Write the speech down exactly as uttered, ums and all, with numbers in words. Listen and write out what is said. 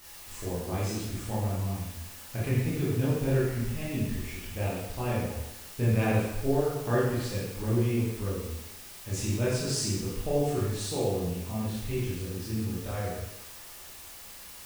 for rises before my mind. I can think of no better companion picture to that of Pliable than that of poor, hard-beset Brodie of Brodie, as he lets us see the pull for his soul in the honest pages of his inward diary.